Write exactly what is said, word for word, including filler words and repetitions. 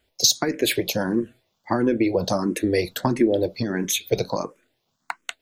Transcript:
Despite this return, Parnaby went on to make twenty-one appearances for the club.